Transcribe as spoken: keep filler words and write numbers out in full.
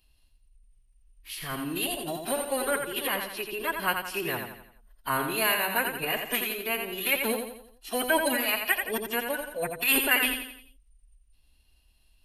সামনে নতুন কোনো দিন আসছে কিনা ভাবছিলাম। আমি আর আমার গ্যাস সিলিন্ডার মিলে তো ছোট করে একটা উদযাপন করতেই পারি।